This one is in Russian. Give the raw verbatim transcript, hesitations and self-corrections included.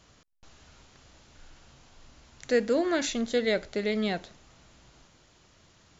ты думаешь интеллект или нет